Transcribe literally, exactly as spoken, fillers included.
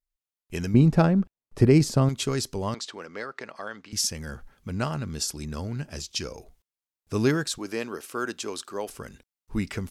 In the meantime, today's song choice belongs to an American R and B singer mononymously known as Joe. The lyrics within refer to Joe's girlfriend, who he confirmed